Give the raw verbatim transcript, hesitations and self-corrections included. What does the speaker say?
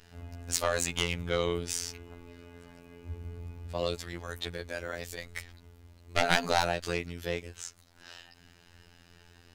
as far as the game goes. Fallout three worked a bit better, I think. But I'm glad I played New Vegas.